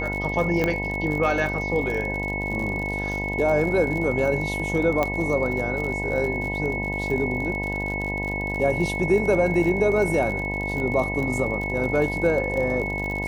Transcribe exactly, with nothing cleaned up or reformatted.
kafanı yemek gibi bir alakası oluyor yani. Hmm. Ya Emre bilmiyorum yani hiçbir şöyle baktığın zaman yani mesela bir şeyde bulunayım. Ya hiçbir deli de ben deliyim demez yani. Şimdi baktığımız zaman. Yani belki de e,